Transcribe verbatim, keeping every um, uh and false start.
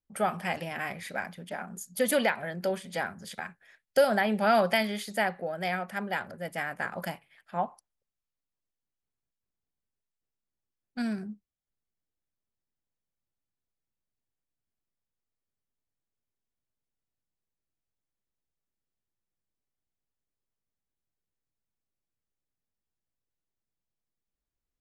状态恋爱是吧？就这样子，就就两个人都是这样子是吧？都有男女朋友，但是是在国内，然后他们两个在加拿大。OK，好，嗯